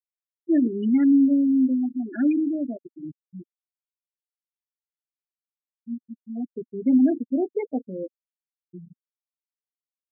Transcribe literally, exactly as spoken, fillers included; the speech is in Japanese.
南のインドの方、アイルベーダーとかもね、なんか変わってて、でもなんかそれってやっぱこう、うん